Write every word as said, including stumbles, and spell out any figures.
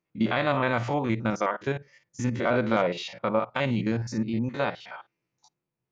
Wie einer meiner Vorredner sagte, sind wir alle gleich, aber einige sind eben gleicher.